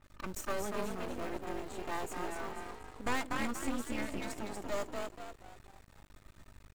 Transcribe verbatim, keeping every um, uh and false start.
I'm slowly getting rid of everything, as you guys know. But you'll see here in just a little bit